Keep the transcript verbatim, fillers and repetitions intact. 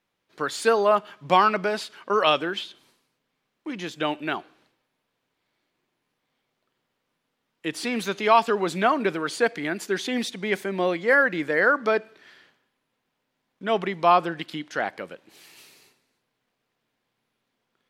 Priscilla, Barnabas, or others. We just don't know. It seems that the author was known to the recipients. There seems to be a familiarity there, but nobody bothered to keep track of it.